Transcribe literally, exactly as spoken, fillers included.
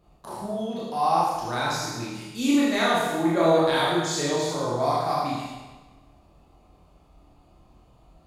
cooled off drastically. Even now, forty dollars average sales for a raw copy